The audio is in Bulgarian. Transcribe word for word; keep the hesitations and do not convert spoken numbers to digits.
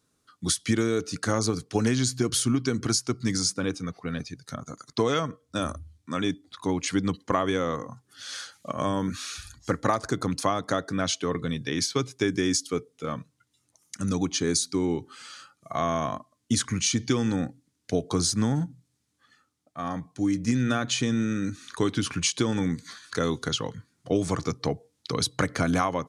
го спират и казват, понеже сте абсолютен престъпник, застанете на коленете и така нататък. Той е, нали, такова очевидно правя а, препратка към това как нашите органи действат. Те действат а, много често а, изключително показно, а, по един начин, който е изключително, как да го кажа, over the top, т.е. прекаляват